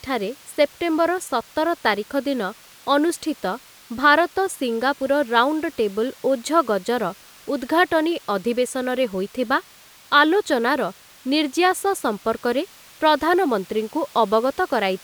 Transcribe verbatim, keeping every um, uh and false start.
ଏଠାରେ ସେପ୍ଟେମ୍ବର ସତର ତାରିଖ ଦିନ ଅନୁଷ୍ଠିତ ଭାରତ ସିଙ୍ଗାପୁର ରାଉଣ୍ଡ ଟେବୁଲ ଓଝଗଜର ଉଦ୍‌ଘାଟନୀ ଅଧିବେଶନରେ ହୋଇଥିବା ଆଲୋଚନାର ନିର୍ଯ୍ୟାସ ସମ୍ପର୍କରେ ପ୍ରଧାନମନ୍ତ୍ରୀଙ୍କୁ ଅବଗତ କରାଇ